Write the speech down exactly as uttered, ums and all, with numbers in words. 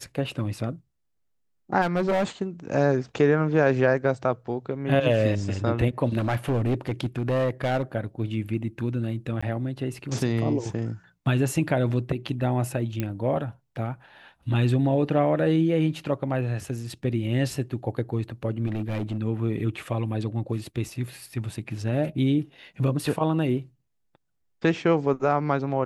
questões, sabe? Ah, mas eu acho que é, querendo viajar e gastar pouco é meio É, difícil, não sabe? tem como, ainda mais Floripa, porque aqui tudo é caro, cara, o custo de vida e tudo, né? Então, realmente é isso que você Sim, falou. sim. Mas assim, cara, eu vou ter que dar uma saidinha agora, tá? Mas uma outra hora aí a gente troca mais essas experiências. Tu, qualquer coisa, tu pode me ligar aí de novo, eu te falo mais alguma coisa específica, se você quiser, e vamos se Fe- falando aí. Fechou, vou dar mais uma